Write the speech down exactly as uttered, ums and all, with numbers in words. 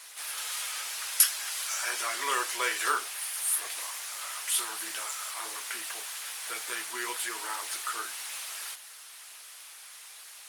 And I learned later from observing other people that they wheeled you around the curtain.